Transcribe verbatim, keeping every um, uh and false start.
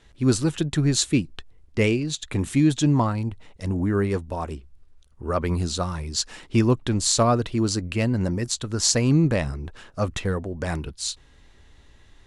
He was lifted to his feet, dazed, confused in mind, and weary of body. Rubbing his eyes, he looked and saw that he was again in the midst of the same band of terrible bandits.